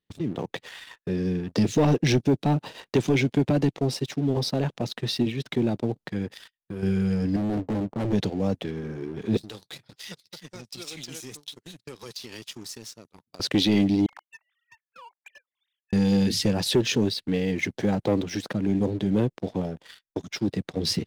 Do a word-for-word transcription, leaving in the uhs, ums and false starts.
film. Donc, euh, des fois, je peux pas, des fois, je peux pas dépenser tout mon salaire parce que c'est juste que la banque euh, euh, ne me donne pas le droit de, euh, donc, De retirer d'utiliser tout. tout, de retirer tout, c'est ça. Donc, parce que j'ai une ligne, euh, c'est la seule chose, mais je peux attendre jusqu'à le lendemain pour, euh, pour tout dépenser.